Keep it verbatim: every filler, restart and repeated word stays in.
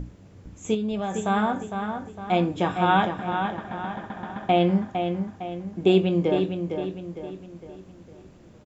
Srinivasa and Jahar and Devinder.